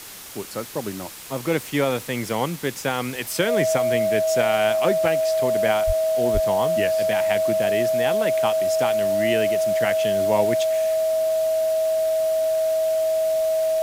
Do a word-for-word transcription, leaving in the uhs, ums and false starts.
foot, so it's probably not. I've got a few other things on, but um, it's certainly something that uh, Oakbank's talked about all the time, yes. about how good that is. And the Adelaide Cup is starting to really get some traction as well, which